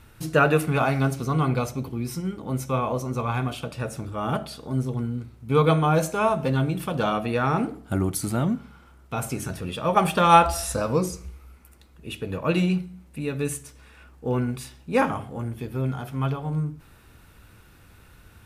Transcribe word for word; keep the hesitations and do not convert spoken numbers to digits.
Da dürfen wir einen ganz besonderen Gast begrüßen, und zwar aus unserer Heimatstadt Herzogenrath, unseren Bürgermeister Benjamin Fadavian. Hallo zusammen. Basti ist natürlich auch am Start. Servus. Ich bin der Olli, wie ihr wisst. Und ja, und wir würden einfach mal darum